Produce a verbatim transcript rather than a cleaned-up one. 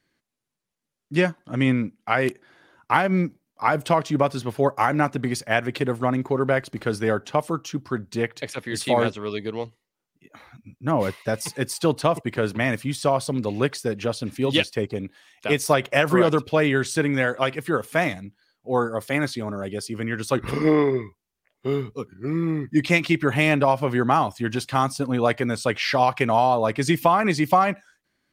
Yeah, I mean, I, I'm, I've talked to you about this before. I'm not the biggest advocate of running quarterbacks because they are tougher to predict. Except for your team has a really good one. No, it, that's it's still tough because, man, if you saw some of the licks that Justin Fields yep. has taken, that's it's like every correct. other play you're sitting there. Like if you're a fan or a fantasy owner, I guess even you're just like, you can't keep your hand off of your mouth. You're just constantly like in this like shock and awe. Like, is he fine? Is he fine?